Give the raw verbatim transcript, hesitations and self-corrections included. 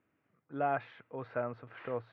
Lash och sen så förstås